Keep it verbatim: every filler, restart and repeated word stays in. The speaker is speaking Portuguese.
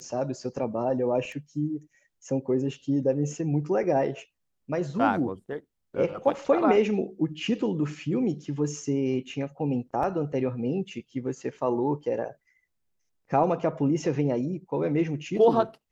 sabe, o seu trabalho. Eu acho que são coisas que devem ser muito legais. Mas, Hugo, ah, é, qual foi falar. mesmo o título do filme que você tinha comentado anteriormente, que você falou que era Calma que a polícia vem aí? Qual é mesmo o título? Corra,